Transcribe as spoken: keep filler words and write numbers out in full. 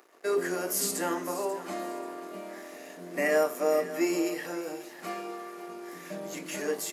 You could stumble, never be hurt. You could